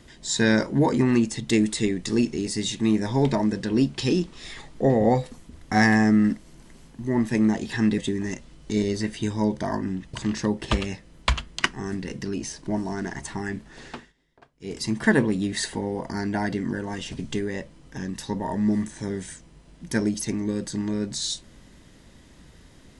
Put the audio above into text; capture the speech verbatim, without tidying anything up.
So what you'll need to do to delete these is you can either hold on the delete key, or um, one thing that you can do doing it is if you hold down control K and it deletes one line at a time. It's incredibly useful, and I didn't realise you could do it until about a month of deleting loads and loads